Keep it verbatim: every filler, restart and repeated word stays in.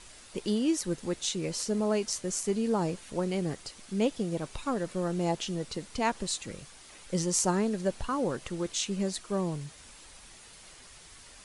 The ease with which she assimilates the city life when in it, making it a part of her imaginative tapestry, is a sign of the power to which she has grown.